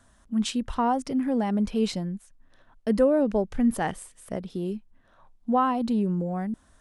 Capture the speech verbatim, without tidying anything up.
When she paused in her lamentations, "Adorable princess," said he, "why do you mourn?"